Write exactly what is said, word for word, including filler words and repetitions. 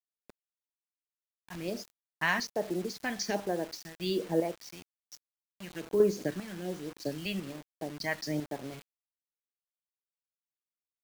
A més, ha estat indispensable d'accedir a lèxics i reculls terminològics en línia penjats a Internet.